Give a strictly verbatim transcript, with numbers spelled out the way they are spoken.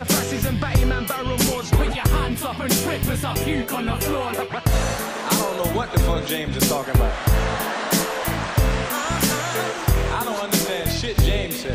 Fascists and batty man barrel moors. Put your hands up and trip as I puke on the floor. I don't know what the fuck James is talking about. I don't understand shit James said.